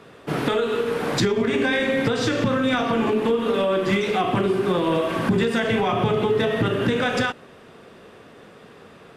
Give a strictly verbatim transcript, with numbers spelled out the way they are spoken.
तर जेवढी काही दशपर्णी आपण म्हणतो जी आपण पूजेसाठी वापरतो त्या प्रत्येकाच्या